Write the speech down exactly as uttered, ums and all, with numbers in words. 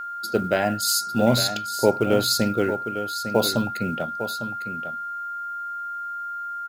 the band's the most band's popular most single, popular single Possum Kingdom. Possum Kingdom.